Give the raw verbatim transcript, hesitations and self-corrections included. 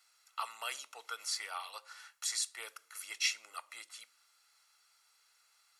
a mají potenciál přispět k většímu napětí